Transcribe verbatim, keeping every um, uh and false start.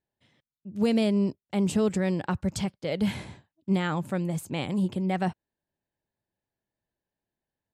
women and children are protected now from this man. He can never